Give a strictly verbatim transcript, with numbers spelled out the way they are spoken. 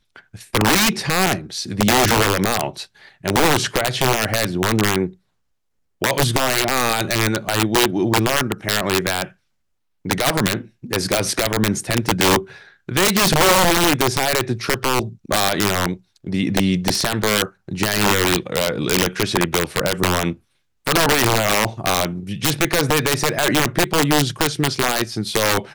three times the usual amount. And we were scratching our heads wondering what was going on. And I, we, we learned apparently that the government, as, as governments tend to do, they just really decided to triple, uh, you know, the, the December, January uh, electricity bill for everyone for no reason at all. Uh, just because they, they said, you know, people use Christmas lights, and so